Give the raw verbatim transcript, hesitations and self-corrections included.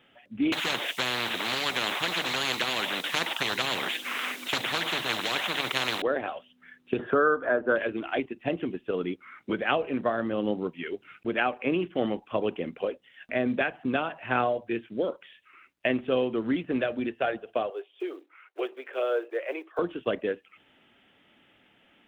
D H S spends more than one hundred million dollars in taxpayer dollars to purchase a Washington County warehouse to serve as, a, as an ICE detention facility without environmental review, without any form of public input. And that's not how this works. And so the reason that we decided to file this suit was because any purchase like this